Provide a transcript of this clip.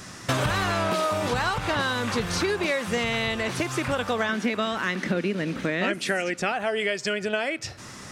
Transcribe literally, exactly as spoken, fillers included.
Hello, welcome to Two Beers In, a tipsy political roundtable. I'm Cody Lindquist. I'm Charlie Todd. How are you guys doing tonight?